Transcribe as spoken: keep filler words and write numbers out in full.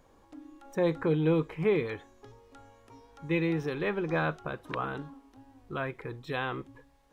Take a look here. There is a level gap at one, like a jump